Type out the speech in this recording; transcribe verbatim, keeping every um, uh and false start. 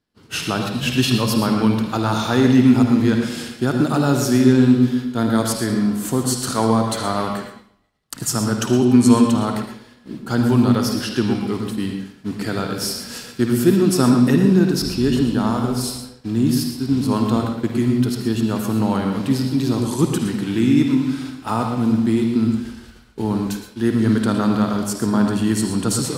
schleichen, schlichen aus meinem Mund. Allerheiligen hatten wir, wir hatten Allerseelen, dann gab es den Volkstrauertag, jetzt haben wir Totensonntag. Kein Wunder, dass die Stimmung irgendwie im Keller ist. Wir befinden uns am Ende des Kirchenjahres. Nächsten Sonntag beginnt das Kirchenjahr von neuem. Und in dieser Rhythmik leben, atmen, beten und leben wir miteinander als Gemeinde Jesu. Und das ist